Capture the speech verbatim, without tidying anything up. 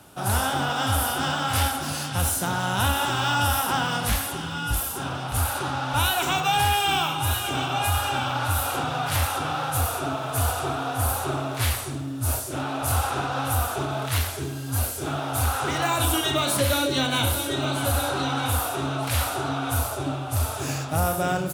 حسان مرحبا بی‌لرزونی با صدا یا نه؟ اول